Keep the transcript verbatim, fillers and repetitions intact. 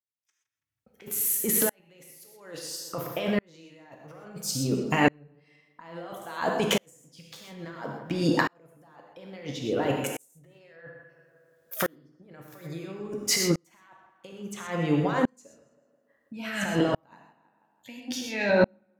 It's it's like this source of energy that runs you, and I love that because you cannot be out of that energy. Like it's there for you know for you to tap anytime you want to. So I Yeah, love that. thank you.